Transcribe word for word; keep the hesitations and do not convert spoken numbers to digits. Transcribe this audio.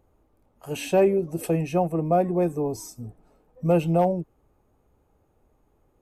Recheio de feijão vermelho é doce, mas não